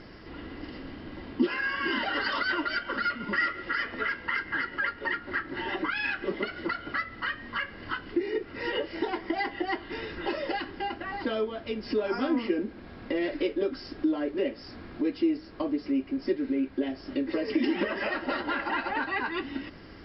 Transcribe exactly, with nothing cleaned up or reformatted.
So uh, in slow motion, uh, it looks like this, which is obviously considerably less impressive.